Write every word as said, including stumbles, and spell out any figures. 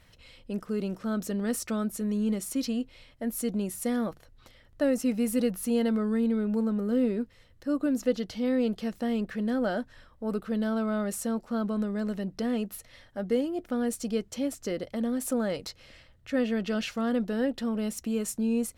including clubs and restaurants in the inner city and Sydney South. Those who visited Sienna Marina in Woolloomooloo, Pilgrim's Vegetarian Cafe in Cronulla or the Cronulla R S L Club on the relevant dates are being advised to get tested and isolate. Treasurer Josh Frydenberg told S B S News